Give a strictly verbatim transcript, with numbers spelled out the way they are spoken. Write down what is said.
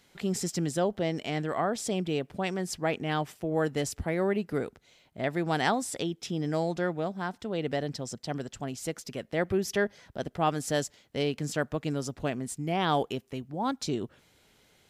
booking system is open, and there are same-day appointments right now for this priority group. Everyone else, eighteen and older, will have to wait a bit until September the twenty-sixth to get their booster, but the province says they can start booking those appointments now if they want to.